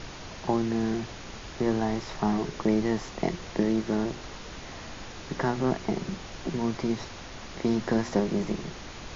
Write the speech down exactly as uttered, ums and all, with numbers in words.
owner realized far greater that deliver, recover and motive vehicle servicing.